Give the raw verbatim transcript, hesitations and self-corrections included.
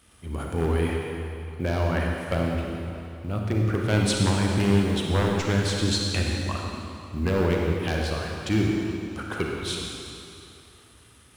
You, my boy, now I have found you. Nothing prevents my being as well dressed as anyone, knowing as I do, because